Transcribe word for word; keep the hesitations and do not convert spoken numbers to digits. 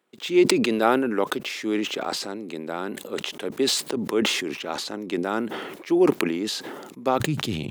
یہِ چھِ ییٚتہِ گِنٛدان لۄکٕٹۍ شُرۍ چھِ آسان گِنٛدان أچھ تھپِس تہٕ بٔڑۍ شُرۍ چھِ آسان گِنٛدان چور پُلیٖس باقٕے کِہیٖنۍ